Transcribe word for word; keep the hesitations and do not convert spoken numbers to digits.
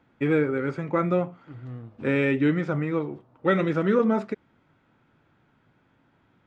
Y de, de vez en cuando, uh-huh. eh, yo y mis amigos, bueno, mis amigos más que